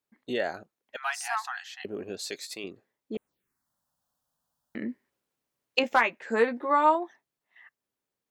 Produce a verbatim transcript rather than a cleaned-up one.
Yeah, and my dad so, started shaving when he was sixteen. Yeah. If I could grow,